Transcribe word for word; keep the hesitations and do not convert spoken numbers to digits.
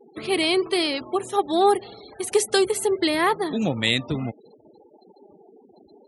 Gerente, por favor, es que estoy desempleada. Un momento, un momento.